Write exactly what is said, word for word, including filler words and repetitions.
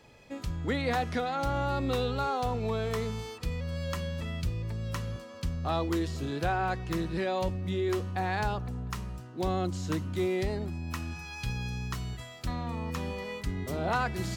We had come a long way. I wish that I could help you out once again. I can